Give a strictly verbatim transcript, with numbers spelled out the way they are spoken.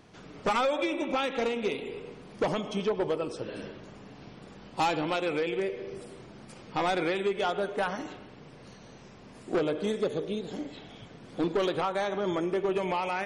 प्रायोगिक उपाय करेंगे तो हम चीजों को बदल सकते हैं। आज हमारे रेलवे हमारे रेलवे की आदत क्या है? वो लकीर के फकीर हैं। उनको लिखा गया कि भाई मंडे को जो माल आए